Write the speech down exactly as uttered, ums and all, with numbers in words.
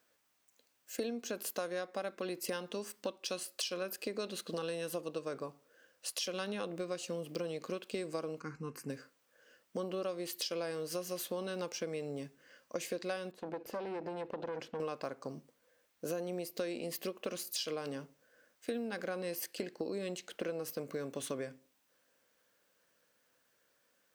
Film przedstawia parę policjantów podczas strzeleckiego doskonalenia zawodowego. Strzelanie odbywa się z broni krótkiej w warunkach nocnych. Mundurowi strzelają za zasłony naprzemiennie, oświetlając sobie cel jedynie podręczną latarką. Za nimi stoi instruktor strzelania. Film nagrany jest z kilku ujęć, które następują po sobie.